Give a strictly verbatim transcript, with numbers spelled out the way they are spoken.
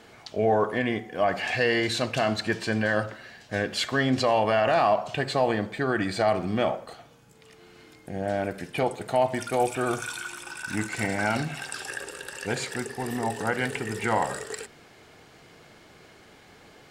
or any like hay sometimes gets in there, and it screens all that out, takes all the impurities out of the milk. And if you tilt the coffee filter, you can basically pour the milk right into the jar.